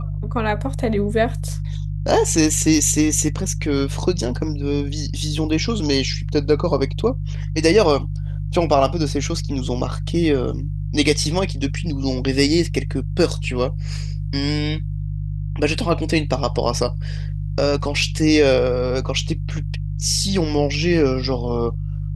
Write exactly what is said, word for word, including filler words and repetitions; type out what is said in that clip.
quand la porte elle est ouverte. Ah, c'est c'est- c'est- c'est presque freudien comme de vi- vision des choses, mais je suis peut-être d'accord avec toi. Et d'ailleurs, euh, tu vois, on parle un peu de ces choses qui nous ont marqués euh, négativement et qui depuis nous ont réveillé quelques peurs, tu vois. Hmm, bah, je vais te raconter une par rapport à ça. Euh, quand j'étais euh, quand j'étais plus petit, on mangeait euh, genre. euh,